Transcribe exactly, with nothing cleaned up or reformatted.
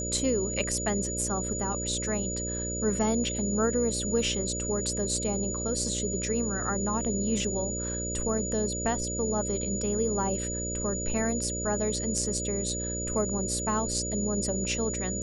too, expends itself without restraint. Revenge and murderous wishes towards those standing closest to the dreamer are not unusual, toward those best beloved in daily life, toward parents, brothers, and sisters, toward one's spouse and one's own children.